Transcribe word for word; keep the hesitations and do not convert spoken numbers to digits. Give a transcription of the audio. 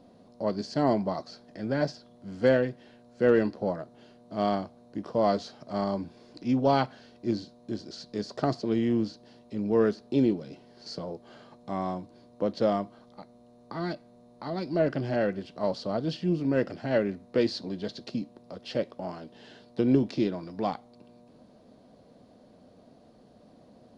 or the sound box, and that's very, very important uh, because um, E Y is, is is constantly used in words anyway. So, um, but um, I I like American Heritage also. I just use American Heritage basically just to keep a check on the new kid on the block.